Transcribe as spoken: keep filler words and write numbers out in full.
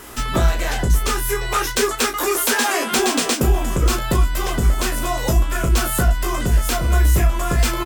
Сносим башню, как Хусейн. Бум, бум, рот-тот-тот, вызвал Убер на Сатурн. Со мной все мои